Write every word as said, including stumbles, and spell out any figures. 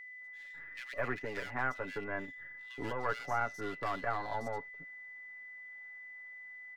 everything that happens, and then lower classes on down, almost